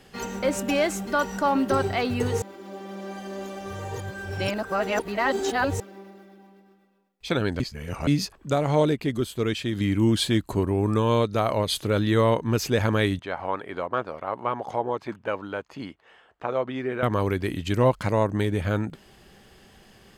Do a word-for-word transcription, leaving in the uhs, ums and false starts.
s b s dot com dot a u شنونده عزیز، در حالی که گسترش ویروس کرونا در استرالیا مثل همه جهان ادامه دارد و مقامات دولتی تدابیر را مورد اجرا قرار می دهند،